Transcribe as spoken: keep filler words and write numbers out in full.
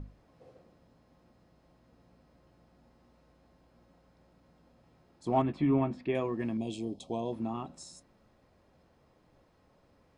So on the two to one scale, we're going to measure twelve knots.